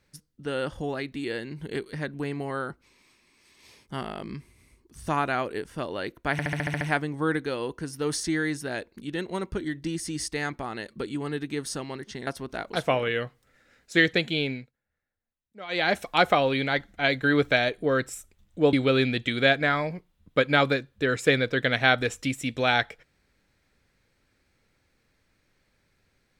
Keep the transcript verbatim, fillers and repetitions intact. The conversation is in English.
the whole idea, and it had way more um, thought out, it felt like, by having Vertigo, because those series that you didn't want to put your D C stamp on it, but you wanted to give someone a chance. That's what that was. I follow for. you. So you're thinking, no, yeah, I, f- I follow you, and I, I agree with that, where it's, will be willing to do that now, but now that they're saying that they're going to have this D C Black